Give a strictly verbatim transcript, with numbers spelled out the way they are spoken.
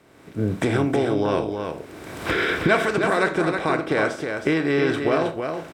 down below. Now for the product of the podcast, it is, well,